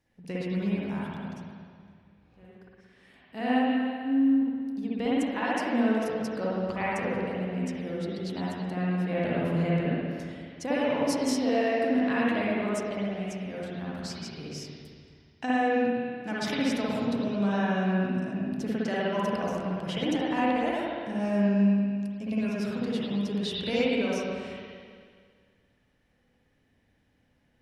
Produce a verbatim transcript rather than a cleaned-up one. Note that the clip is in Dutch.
Op deze manier ademt. Um, je bent uitgenodigd om te komen praten over endometriose, dus laten we het daar nu verder over hebben. Zou je ons eens uh, kunnen uitleggen wat endometriose nou precies is? Um, nou, misschien is het dan goed om uh, te vertellen wat ik altijd aan patiënten uitleg. Um, ik denk dat het goed is om te bespreken dat